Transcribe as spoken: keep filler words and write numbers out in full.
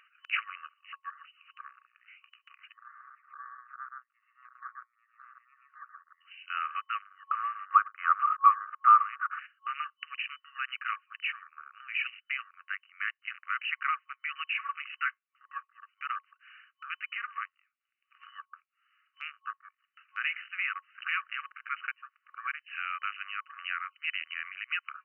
Я вот как раз хотел поговорить даже не о размере, не о миллиметрах,